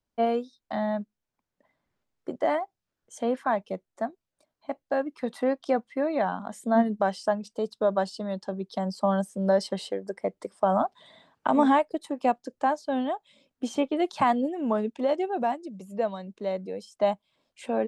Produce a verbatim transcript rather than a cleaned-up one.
Şey, e, bir de şeyi fark ettim. Hep böyle bir kötülük yapıyor ya. Aslında hani başlangıçta hiç böyle başlamıyor tabii ki. Yani sonrasında şaşırdık ettik falan. Ama her kötülük yaptıktan sonra bir şekilde kendini manipüle ediyor ve bence bizi de manipüle ediyor. İşte şöyle